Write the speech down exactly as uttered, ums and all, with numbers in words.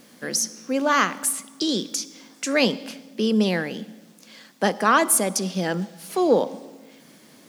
Relax, eat, drink, be merry. But God said to him, Fool,